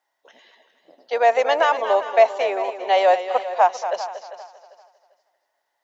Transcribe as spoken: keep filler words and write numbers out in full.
Dyw e ddim yn amlwg beth yw neu oedd pwrpas y